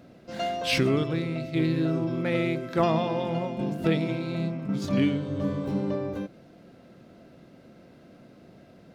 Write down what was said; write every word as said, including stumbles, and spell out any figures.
Surely he'll make all things new.